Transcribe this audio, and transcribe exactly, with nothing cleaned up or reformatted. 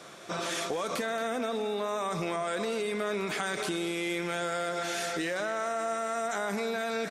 وكان الله عليما حكيما. يا